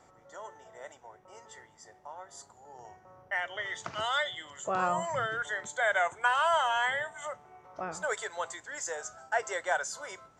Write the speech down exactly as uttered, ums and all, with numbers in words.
We don't need any more injuries in our school. At least I use wow. rulers instead of knives. Wow. Snowy Kitten one two three says, I dare gotta sweep.